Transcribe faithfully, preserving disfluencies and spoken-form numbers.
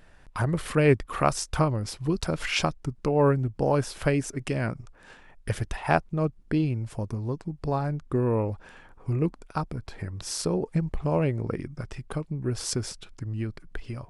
I'm afraid Cras Thomas would have shut the door in the boy's face again, if it had not been for the little blind girl who looked up at him so imploringly that he couldn't resist the mute appeal.